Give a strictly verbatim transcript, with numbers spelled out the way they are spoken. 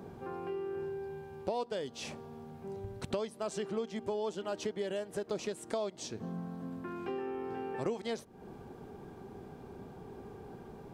Podejdź. Ktoś z naszych ludzi położy na ciebie ręce, to się skończy. Również